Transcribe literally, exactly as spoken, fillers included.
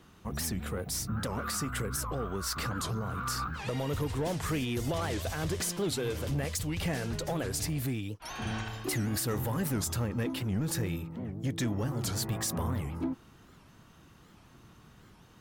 Dark secrets. Dark secrets always come to light. The Monaco Grand Prix live and exclusive next weekend on S T V. To survive this tight-knit community, you do well to speak spy.